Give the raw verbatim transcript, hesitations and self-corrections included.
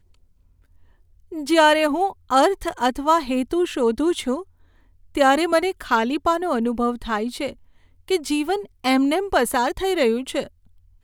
જ્યારે હું અર્થ અથવા હેતુ શોધું છું ત્યારે મને ખાલીપાનો અનુભવ થાય છે કે જીવન એમનેમ પસાર થઈ રહ્યું છે.